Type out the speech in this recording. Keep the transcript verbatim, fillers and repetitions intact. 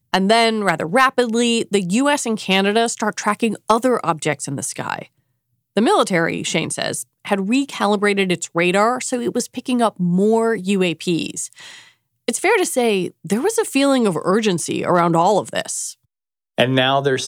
And then, rather rapidly, the U S and Canada start tracking other objects in the sky. The military, Shane says, had recalibrated its radar so it was picking up more U A Ps. It's fair to say there was a feeling of urgency around all of this. And now there's